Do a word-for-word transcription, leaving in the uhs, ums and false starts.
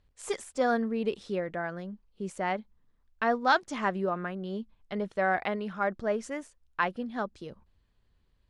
"Sit still and read it here, darling," he said. "I love to have you on my knee, and if there are any hard places, I can help you."